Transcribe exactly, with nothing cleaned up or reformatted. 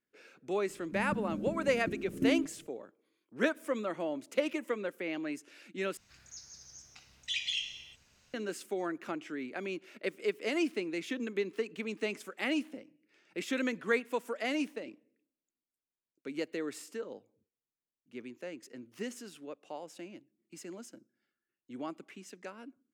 Boys from Babylon, what were they having to give thanks for? Ripped from their homes, taken from their families, you know, in this foreign country. I mean, if, if anything, they shouldn't have been th- giving thanks for anything. They should have been grateful for anything. But yet they were still giving thanks. And this is what Paul's saying. He's saying, listen, you want the peace of God?